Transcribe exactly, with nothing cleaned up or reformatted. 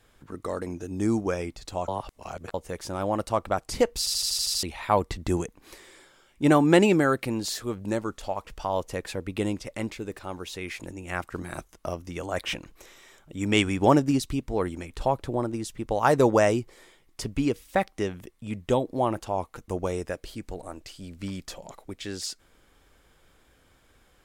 regarding the new way to talk about politics, and I want to talk about tips, how to do it. You know, many Americans who have never talked politics are beginning to enter the conversation in the aftermath of the election. You may be one of these people, or you may talk to one of these people. Either way, to be effective, you don't want to talk the way that people on T V talk, which is